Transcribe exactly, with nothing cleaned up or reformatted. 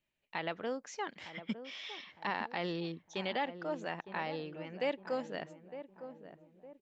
a la producción, a la producción, a la a- producción, al a- generar al cosas, generar al cosas, vender al cosas. vender cosas.